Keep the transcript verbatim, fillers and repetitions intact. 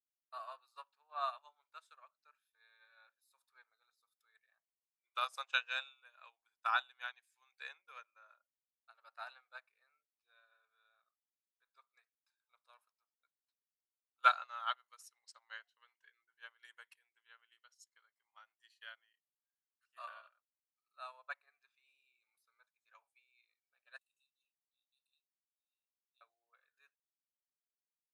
اه اه بالظبط، هو هو منتشر اكتر في في السوفت وير، مجال السوفت وير يعني. انت اصلا شغال او بتتعلم يعني في فرونت اند ولا؟ انا بتعلم باك اند آه، بالدوت نت، اللي بتعرف الدوت نت. لا انا عارف بس المسميات، فرونت اند بيعمل ايه، باك اند بيعمل ايه، بس كده كده ما عنديش يعني فيها. اه لا، هو باك اند فيه مسميات كتير او فيه مجالات كتير، او